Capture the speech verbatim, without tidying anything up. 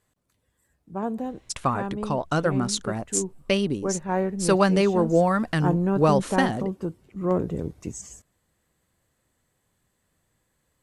Five to call other muskrats babies, so when they were warm and well fed,